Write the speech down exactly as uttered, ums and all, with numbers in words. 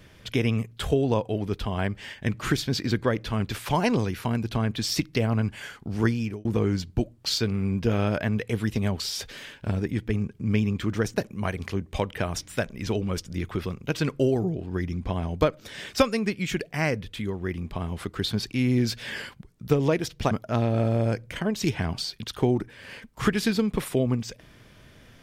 getting taller all the time, and Christmas is a great time to finally find the time to sit down and read all those books and uh, and everything else uh, that you've been meaning to address. That might include podcasts. That is almost the equivalent. That's an oral reading pile. But something that you should add to your reading pile for Christmas is the latest platform, uh, Currency House. It's called Criticism, Performance